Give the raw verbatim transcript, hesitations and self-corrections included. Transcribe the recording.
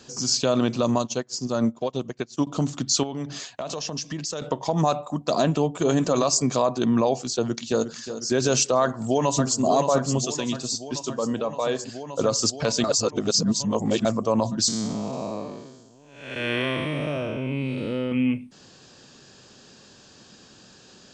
Dieses Jahr mit Lamar Jackson seinen Quarterback der Zukunft gezogen. Er hat auch schon Spielzeit bekommen, hat guten Eindruck äh, hinterlassen. Gerade im Lauf ist er wirklich äh, sehr, sehr stark. Wo er noch so ein bisschen arbeiten muss, das denke ich, das bist du bei mir dabei. Äh, dass das Passing ist, halt, das müssen wir einfach da noch ein bisschen. Ähm.